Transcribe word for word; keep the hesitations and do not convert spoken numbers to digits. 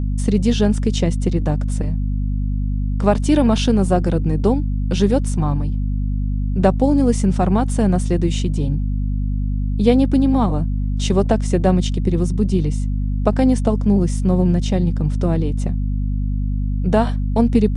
среди женской части редакции. Квартира, машина, загородный дом, живет с мамой. Дополнилась информация на следующий день. Я не понимала, чего так все дамочки перевозбудились, пока не столкнулась с новым начальником в туалете. Да, он перепутал.